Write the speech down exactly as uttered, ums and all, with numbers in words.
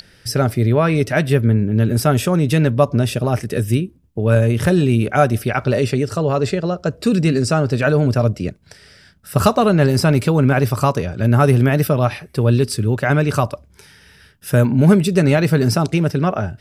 السلام في رواية يتعجب من أن الإنسان شلون يجنب بطنه الشغلات اللي تأذيه ويخلي عادي في عقله أي شيء يدخل، وهذا شيء قد تردي الإنسان وتجعله مترديا. فخطر أن الإنسان يكون معرفة خاطئة، لأن هذه المعرفة راح تولد سلوك عملي خاطئ. فمهم جدا أن يعرف الإنسان قيمة المرأة.